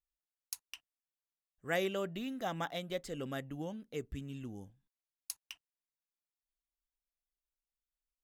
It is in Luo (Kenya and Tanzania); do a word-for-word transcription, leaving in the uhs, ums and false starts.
Raila Odinga ma en jatelo maduong' e piny Luo.